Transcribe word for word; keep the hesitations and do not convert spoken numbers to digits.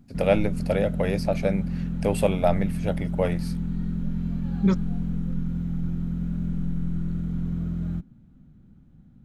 تتغلب في طريقة كويسة عشان توصل للعميل في شكل كويس.